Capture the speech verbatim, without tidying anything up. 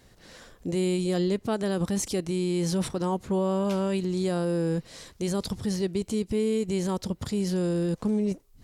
Des, il y a l'EHPAD à la Bresse qui a des offres d'emploi, il y a euh, des entreprises de B T P, des entreprises euh, communi-